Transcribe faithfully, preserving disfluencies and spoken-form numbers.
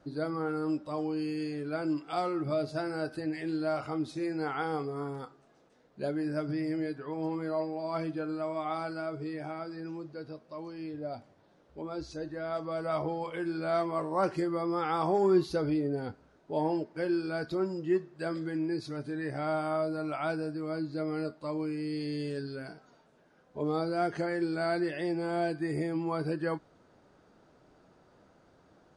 زمنا طويلا ألف سنة إلا خمسين عاما لبث فيهم يدعوهم إلى الله جل وعلا في هذه المدة الطويلة، وما استجاب له إلا من ركب معه في السفينة، وهم قلة جدا بالنسبة لهذا العدد والزمن الطويل، وما ذاك إلا لعنادهم وتجب